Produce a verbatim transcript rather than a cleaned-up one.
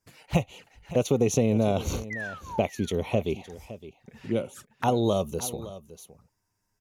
That's what they say in uh, Back to the Future. Heavy. Heavy. Yes. I love this I one. I love this one.